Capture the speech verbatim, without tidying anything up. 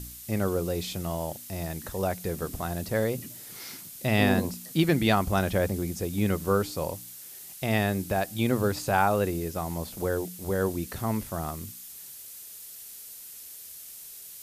interrelational and collective or planetary. And mm. even beyond planetary, I think we could say universal. And that universality is almost where where we come from.